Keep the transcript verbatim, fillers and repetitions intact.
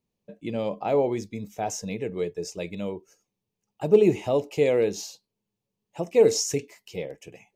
you know, I've always been fascinated with this. Like, you know, I believe healthcare is healthcare is sick care today.